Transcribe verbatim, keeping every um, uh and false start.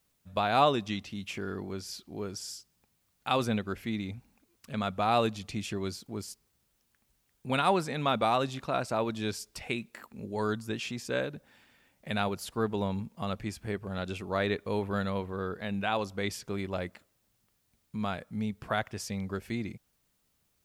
biology teacher was was I was into graffiti, and my biology teacher was was when I was in my biology class, I would just take words that she said and I would scribble them on a piece of paper and I just write it over and over, and that was basically like my me practicing graffiti.